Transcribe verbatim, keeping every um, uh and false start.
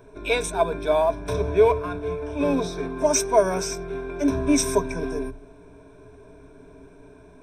It's our job to build an inclusive, prosperous, and peaceful country.